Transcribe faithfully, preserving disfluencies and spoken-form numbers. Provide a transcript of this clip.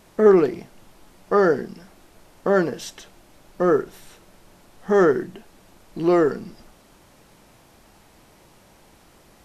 early, earn, earnest, earth, heard, learn.